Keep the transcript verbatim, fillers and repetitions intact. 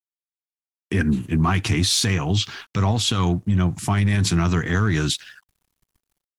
in in my case, sales, but also, you know, finance and other areas.